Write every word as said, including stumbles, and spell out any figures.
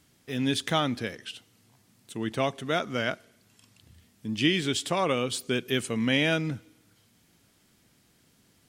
in this context. So we talked about that. And Jesus taught us that if a man